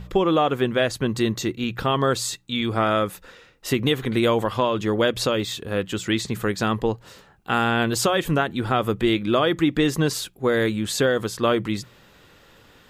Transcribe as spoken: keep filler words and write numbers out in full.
put a lot of investment into e-commerce. You have significantly overhauled your website uh, just recently, for example. And aside from that, you have a big library business where you service libraries.